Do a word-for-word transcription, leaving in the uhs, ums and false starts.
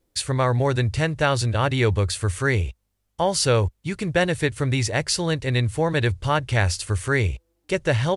from our more than ten thousand audiobooks for free. Also, you can benefit from these excellent and informative podcasts for free. Get the help